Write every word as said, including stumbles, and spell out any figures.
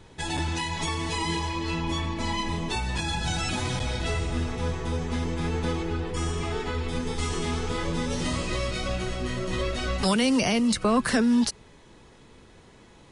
Morning and welcome to